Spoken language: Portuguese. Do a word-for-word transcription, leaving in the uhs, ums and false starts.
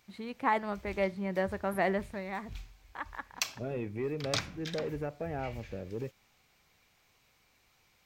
Gi cai numa pegadinha dessa com a velha sonhada. Aí, vira e mexe, eles apanhavam até, vira.